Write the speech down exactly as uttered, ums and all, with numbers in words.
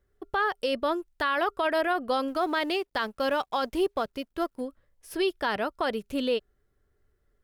ହରପ୍ପା ଏବଂ ତାଳକଡ଼ର ଗଙ୍ଗମାନେ ତାଙ୍କର ଅଧିପତିତ୍ୱକୁ ସ୍ୱୀକାର କରିଥିଲେ ।